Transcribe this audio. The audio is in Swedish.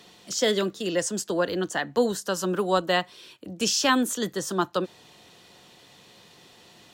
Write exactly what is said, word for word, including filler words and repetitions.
tjej och en kille som står i något så här bostadsområde. Det känns lite som att de